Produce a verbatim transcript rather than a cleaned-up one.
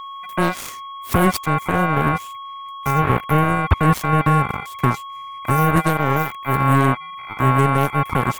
First, first and foremost, is your own personal balance, because you know we got a lot when you're, when you're not in Christ.